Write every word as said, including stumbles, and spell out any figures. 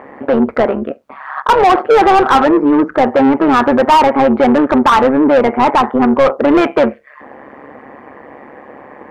Paint करेंगे। अब mostly अगर हम अवन यूज करते हैं तो यहाँ पे बता रखा है, एक जनरल कंपैरिजन दे रखा है ताकि हमको रिलेटिव